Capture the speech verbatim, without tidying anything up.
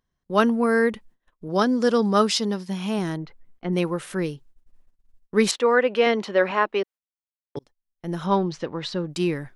One word, one little motion of the hand, and they were free, restored again to their happy lives and the homes that were so dear.